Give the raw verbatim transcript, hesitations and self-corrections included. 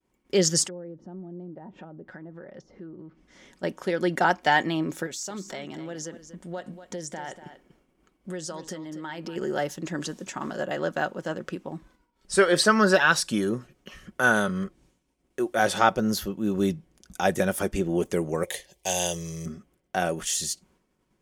is the story of someone named Ashod the Carnivorous who, like, clearly got that name for something. something. And what is it? What, is it, what, what does that, that result in in my daily life in terms of the trauma that I live out with other people? So if someone was to ask you, um, as happens, we, we identify people with their work, um, uh, which is